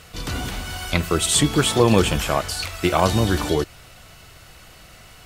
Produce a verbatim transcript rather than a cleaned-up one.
And for super slow motion shots, the Osmo records